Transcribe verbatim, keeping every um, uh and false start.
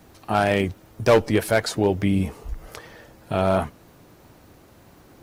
I doubt the effects will be uh,